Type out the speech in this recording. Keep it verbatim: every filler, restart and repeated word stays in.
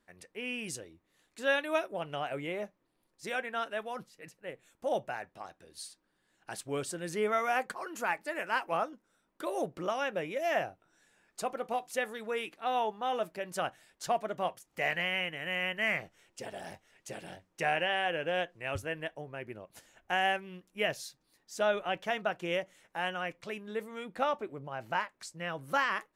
and easy. Because they only work one night a year. It's the only night they wanted, isn't it? Poor bagpipers. That's worse than a zero-hour contract, isn't it, that one? God blimey, yeah. Top of the Pops every week. Oh, Mull of Kintyre. Top of the Pops. Da-da-da-da-da. Da-da-da-da-da-da-da. Now's then. Oh, maybe not. Um, yes. So I came back here and I cleaned the living room carpet with my Vax. Now that